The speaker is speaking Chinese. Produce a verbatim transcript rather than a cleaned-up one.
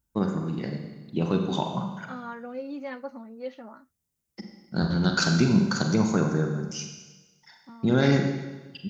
或者说也也会不好嘛，是吧？啊，容易意见不统一是吗？嗯，那肯定肯定会有这个问题，因嗯为